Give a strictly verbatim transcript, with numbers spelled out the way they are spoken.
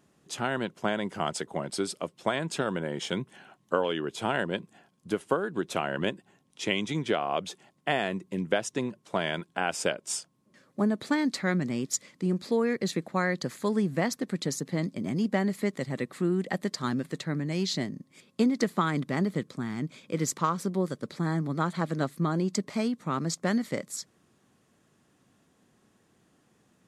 Retirement planning consequences of plan termination, early retirement, deferred retirement, changing jobs, and investing plan assets. When a plan terminates, the employer is required to fully vest the participant in any benefit that had accrued at the time of the termination. In a defined benefit plan, it is possible that the plan will not have enough money to pay promised benefits.